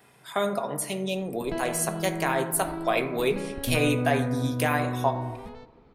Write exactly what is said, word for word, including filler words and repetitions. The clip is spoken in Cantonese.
香港菁英會第十一屆執委會暨第二屆學